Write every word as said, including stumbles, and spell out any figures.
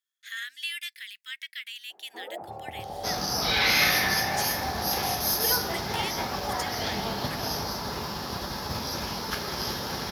ഹാംലിയുടെ കളിപ്പാട്ടക്കടയിലേക്ക് നടക്കുമ്പോഴെല്ലാം ഒരു പ്രത്യേക ഊർജ്ജം അനുഭവപ്പെടും.